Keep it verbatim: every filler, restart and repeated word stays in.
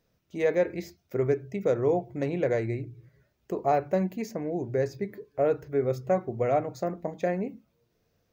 कि अगर इस प्रवृत्ति पर रोक नहीं लगाई गई तो आतंकी समूह वैश्विक अर्थव्यवस्था को बड़ा नुकसान पहुंचाएंगे।